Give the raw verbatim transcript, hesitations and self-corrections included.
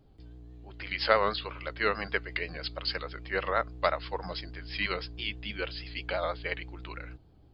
Utilizaban sus relativamente pequeñas parcelas de tierra para formas intensivas y diversificadas de agricultura.